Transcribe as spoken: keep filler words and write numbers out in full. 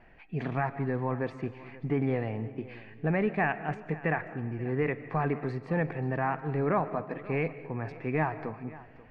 il rapido evolversi degli eventi. L'America aspetterà quindi di vedere quali posizioni prenderà l'Europa perché, come ha spiegato